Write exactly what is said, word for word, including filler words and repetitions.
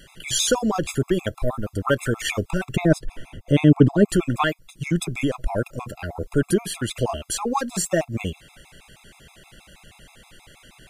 so much for being a part of the Retro Show podcast, and would like to invite you to be a part of our Producers Club. So what does that mean?